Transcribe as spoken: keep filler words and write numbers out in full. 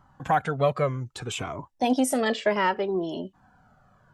Proctor, welcome to the show. Thank you so much for having me.